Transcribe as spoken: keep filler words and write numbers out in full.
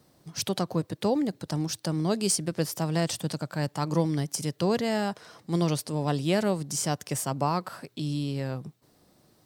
Что такое питомник? Потому что многие себе представляют, что это какая-то огромная территория, множество вольеров, десятки собак и